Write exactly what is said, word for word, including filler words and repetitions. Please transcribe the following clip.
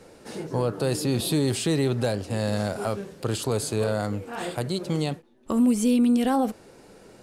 Вот, то есть всю и вширь, и вдаль пришлось ходить мне. В музее минералов